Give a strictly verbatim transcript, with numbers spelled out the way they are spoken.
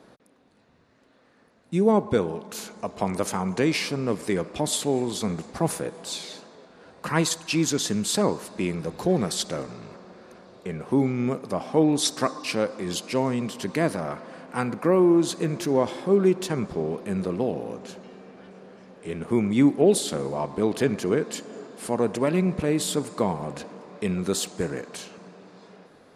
You are built upon the foundation of the apostles and prophets, Christ Jesus himself being the cornerstone, in whom the whole structure is joined together and grows into a holy temple in the Lord, in whom you also are built into it for a dwelling place of God in the Spirit.